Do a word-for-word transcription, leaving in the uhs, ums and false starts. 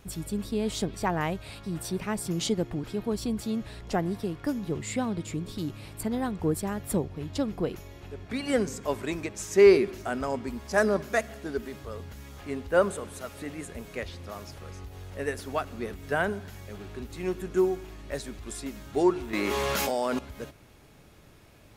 及津贴省下来，以其他形式的补贴或现金转移给更有需要的群体，才能让国家走回正轨。The billions of ringgit saved are now being channeled back to the people in terms of subsidies and cash transfers. And that's what we have done and will continue to do as we proceed boldly on the